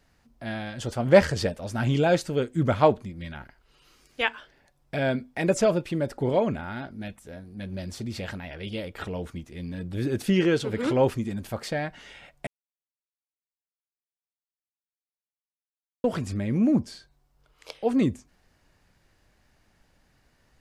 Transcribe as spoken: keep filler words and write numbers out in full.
uh, een soort van weggezet. Als nou, hier luisteren we überhaupt niet meer naar. Ja. Um, en datzelfde heb je met corona, met, uh, met mensen die zeggen, nou ja, weet je, ik geloof niet in uh, de, het virus of mm-hmm. ik geloof niet in het vaccin. En toch iets mee moet. Of niet?